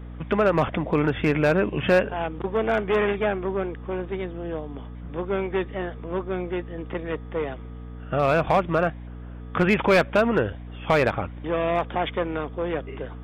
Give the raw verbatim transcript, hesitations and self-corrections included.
Muhtemelen mahtum kılınış yerleri o'sha bugun ham berilgan, bugun ko'rdingiz bu yo'qmi? Bugungi bugungi internetda ham. Ha, hozir mana qizingiz qo'yapti buni, Shoiraxon. Yo'q, Toshkentdan qo'yapti.